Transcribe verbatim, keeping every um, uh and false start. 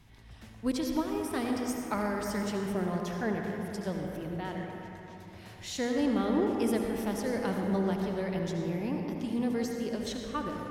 Which is why scientists are searching for an alternative to the lithium battery. Shirley Meng is a professor of molecular engineering at the University of Chicago.